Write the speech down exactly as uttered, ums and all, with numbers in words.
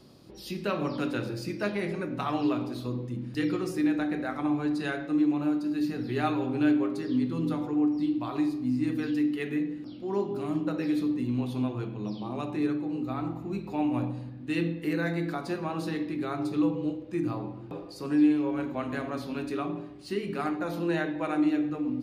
সীতা ভট্টাচার্য, সীতাকে এখানে দারুণ লাগছে সত্যি। যে কোনো সিনে তাকে দেখানো হয়েছে, একদমই মনে হচ্ছে যে সে রিয়াল অভিনয় করছে। মিঠুন চক্রবর্তী বালিশ ভিজিয়ে ফেলছে কেঁদে। পুরো গানটা দেখে সত্যি ইমোশনাল হয়ে পড়লাম। বাংলাতে এরকম গান খুবই কম হয়। দেব এর আগে কাছের মানুষের একটি গান ছিল মুক্তি দাও, সোনু নিগমের কণ্ঠে আমরা শুনেছিলাম। সেই গানটা শুনে একবার আমি একদম